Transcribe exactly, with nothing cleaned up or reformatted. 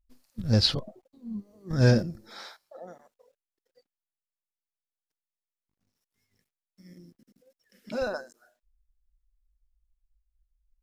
Eso. Eh,